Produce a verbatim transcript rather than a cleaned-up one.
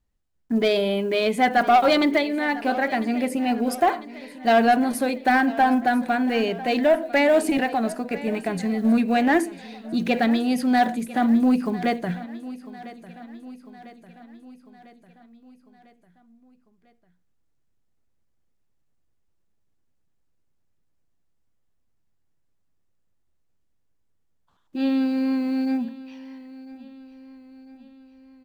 de, de esa etapa. Obviamente hay una que otra canción que sí me gusta. La verdad no soy tan, tan, tan fan de Taylor, pero sí reconozco que tiene canciones muy buenas y que también es una artista muy completa. Mm,